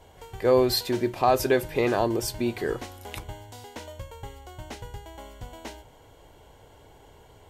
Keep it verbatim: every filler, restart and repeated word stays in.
goes to the positive pin on the speaker.